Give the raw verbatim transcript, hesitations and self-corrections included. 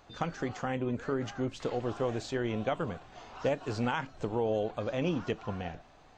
country trying to encourage groups to overthrow the Syrian government. That is not the role of any diplomat.